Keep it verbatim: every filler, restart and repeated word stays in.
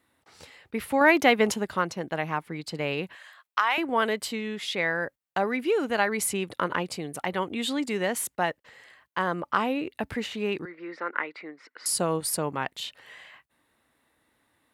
Before I dive into the content that I have for you today, I wanted to share a review that I received on iTunes. I don't usually do this, but um, I appreciate reviews on iTunes so, so much.